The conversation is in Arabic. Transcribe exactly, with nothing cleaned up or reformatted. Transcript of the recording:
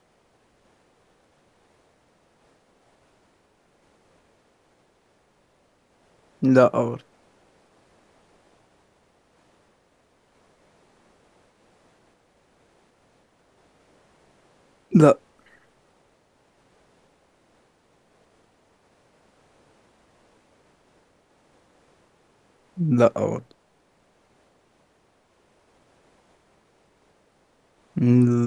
لا أول. لا. لا أول.